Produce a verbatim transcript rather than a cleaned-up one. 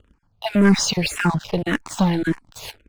Immerse yourself in that silence.